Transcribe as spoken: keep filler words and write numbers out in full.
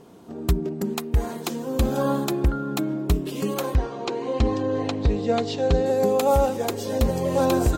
Sijachelewa.